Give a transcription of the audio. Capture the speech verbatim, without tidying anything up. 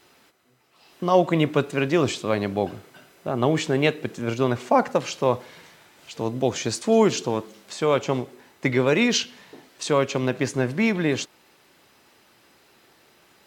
Наука не подтвердила существование Бога. Да, научно нет подтвержденных фактов, что, что вот Бог существует, что вот все, о чем ты говоришь, все, о чем написано в Библии,